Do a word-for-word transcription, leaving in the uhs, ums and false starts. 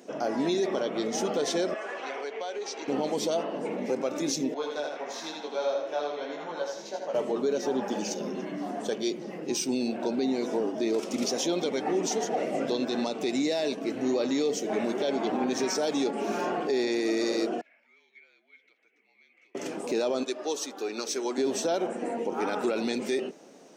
al MIDES para que en su taller les repares y nos vamos a repartir cincuenta por ciento cada, cada organismo en las sillas para volver a ser utilizadas. O sea que es un convenio de, de optimización de recursos donde material que es muy valioso, que es muy caro, que es muy necesario, eh, quedaba en depósito y no se volvió a usar porque naturalmente